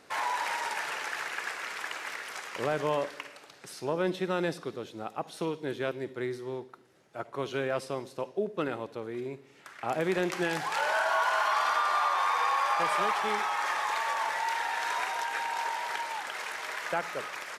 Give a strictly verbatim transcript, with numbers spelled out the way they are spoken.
Lebo slovenčina neskutočná, absolútne žiadny prízvuk, akože ja som z toho úplne hotový a evidentne to svedčí takto.